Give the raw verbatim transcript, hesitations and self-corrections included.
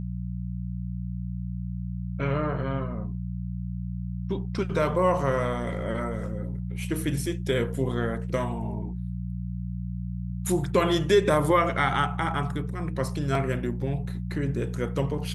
Euh, euh, tout, tout d'abord, euh, euh, je te félicite pour euh, ton, pour ton idée d'avoir à, à- à entreprendre parce qu'il n'y a rien de bon que, que d'être ton propre